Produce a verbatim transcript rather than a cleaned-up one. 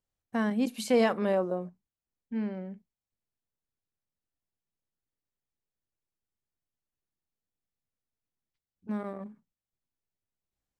Ha, hiçbir şey yapmayalım. Hmm. Ha.